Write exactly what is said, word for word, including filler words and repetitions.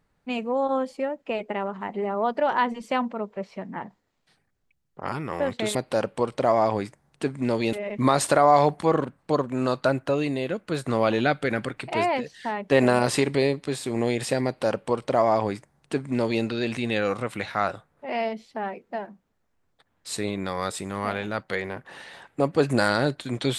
negocio que trabajarle a otro, así sea un profesional. Ah, no, entonces Entonces, matar por trabajo y te- no bien, eh, más trabajo por, por no tanto dinero, pues no vale la pena porque pues de, de exacto, nada sirve pues uno irse a matar por trabajo y te- no viendo del dinero reflejado. exacto. Sí, no, así no vale Sí. la pena. No, pues nada, tú- entonces